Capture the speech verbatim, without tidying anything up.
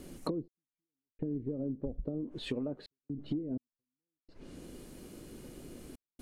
constitue un échangeur important sur l'axe routier